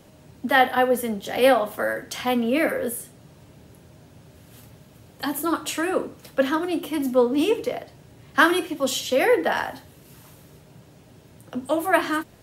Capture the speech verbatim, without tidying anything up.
that I was in jail for ten years. That's not true. But how many kids believed it? How many people shared that? Over a half